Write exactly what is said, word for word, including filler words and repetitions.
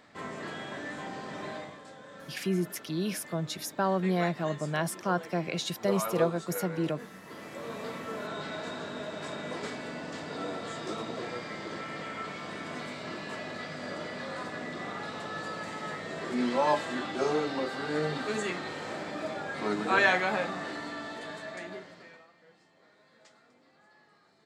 Ich fyzických skončí v spalovniach alebo na skládkach ešte v ten istý rok, ako sa vyrobí. Oh yeah, go ahead.